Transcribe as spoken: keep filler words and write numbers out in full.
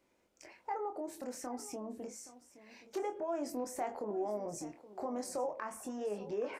Era uma construção simples, que depois, no século onze, começou a se erguer